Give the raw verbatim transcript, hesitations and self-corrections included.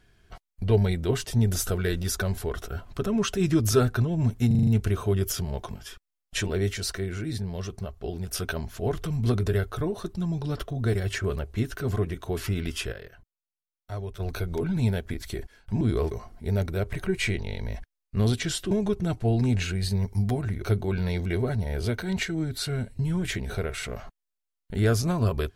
Дома и дождь не доставляет дискомфорта, потому что идет за окном и не приходится мокнуть. Человеческая жизнь может наполниться комфортом благодаря крохотному глотку горячего напитка вроде кофе или чая. А вот алкогольные напитки бывают иногда приключениями, но зачастую могут наполнить жизнь болью. Алкогольные вливания заканчиваются не очень хорошо. Я знал об этом,